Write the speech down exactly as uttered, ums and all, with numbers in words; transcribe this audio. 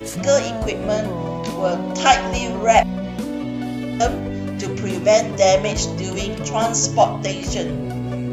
Skill equipment were tightly wrapped to prevent damage during transportation.